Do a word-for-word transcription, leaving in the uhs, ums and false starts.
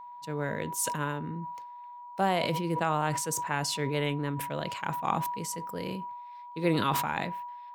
afterwards. Um, but if you get the all access pass, you're getting them for like half off, basically. You're getting all five.